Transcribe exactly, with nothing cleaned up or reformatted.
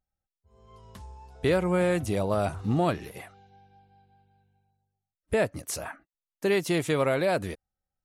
Первое дело Молли. Пятница. третьего февраля